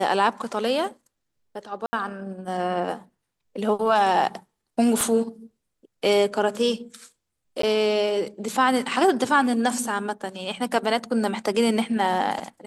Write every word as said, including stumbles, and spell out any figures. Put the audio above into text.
ألعاب قتالية. كانت عبارة عن آه، اللي هو كونغ فو، آه، كاراتيه، آه، دفاع عن حاجات الدفاع عن النفس عامة. يعني احنا كبنات كنا محتاجين ان احنا